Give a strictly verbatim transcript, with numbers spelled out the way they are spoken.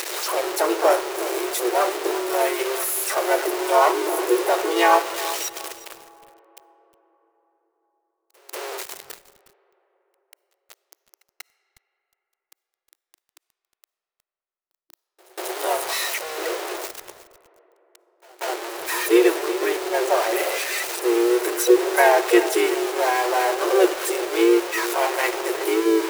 Còn trong tuần thì chủ động từng người hoặc là từng nhóm luyện tập với nhau. Đi được của mình là giỏi đấy, thì thực sự là kiên trì và là nỗ lực chỉ huy hoàn thành được cái